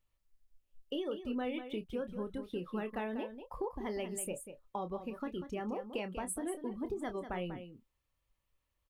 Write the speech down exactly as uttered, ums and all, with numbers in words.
এই অতিমাৰীৰ তৃতীয় ঢৌটো শেষ হোৱাৰ কাৰণে খুব ভাল লাগিছে। অৱশেষত এতিয়া মই কেম্পাছলৈ উভতি যাব পাৰিম।